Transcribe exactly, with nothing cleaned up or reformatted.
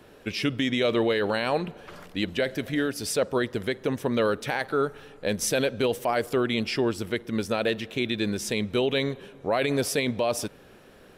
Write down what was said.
It should be the other way around. The objective here is to separate the victim from their attacker, and Senate Bill five thirty ensures the victim is not educated in the same building, riding the same bus.